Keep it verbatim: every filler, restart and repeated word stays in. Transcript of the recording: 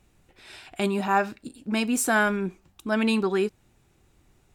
and you have maybe some limiting beliefs,